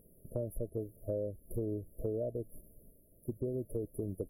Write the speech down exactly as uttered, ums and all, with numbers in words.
concept of uh, to periodic debilitating the